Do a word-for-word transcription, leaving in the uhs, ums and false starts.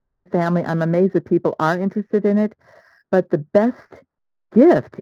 family. I'm amazed that people are interested in it. But the best gift